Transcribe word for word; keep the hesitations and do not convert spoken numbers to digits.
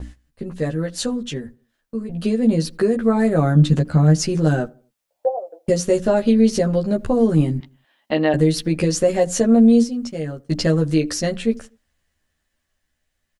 Confederate soldier who had given his good right arm to the cause he loved, because they thought he resembled Napoleon, and others because they had some amusing tale to tell of the eccentric